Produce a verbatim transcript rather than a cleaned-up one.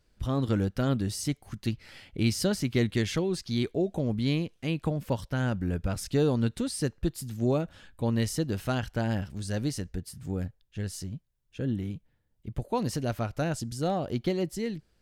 prendre le temps de s'écouter. Et ça, c'est quelque chose qui est ô combien inconfortable parce qu'on a tous cette petite voix qu'on essaie de faire taire. Vous avez cette petite voix, je le sais, je l'ai. Et pourquoi on essaie de la faire taire? C'est bizarre. Et quel est-il?